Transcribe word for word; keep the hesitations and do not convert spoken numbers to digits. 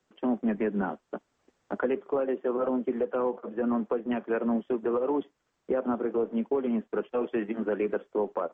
Чому б не об'єднатися? А коли склалися варункі для того, каб Зянон Пазняк вярнуўся ў Беларусь, я б, напрыклад, ніколі не спрачаўся з ім за лідарства ў партыі.